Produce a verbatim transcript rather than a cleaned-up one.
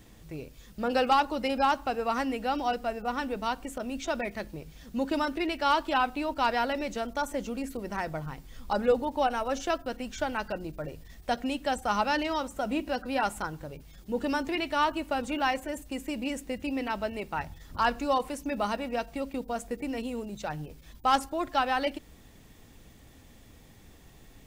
मंगलवार को देर रात परिवहन निगम और परिवहन विभाग की समीक्षा बैठक में मुख्यमंत्री ने कहा कि आरटीओ कार्यालय में जनता से जुड़ी सुविधाएं बढ़ाएं और लोगों को अनावश्यक प्रतीक्षा न करनी पड़े, तकनीक का सहारा लें और सभी प्रक्रिया आसान करें। मुख्यमंत्री ने कहा कि फर्जी लाइसेंस किसी भी स्थिति में न बनने पाए। आरटीओ ऑफिस में बाहरी व्यक्तियों की उपस्थिति नहीं होनी चाहिए। पासपोर्ट कार्यालय की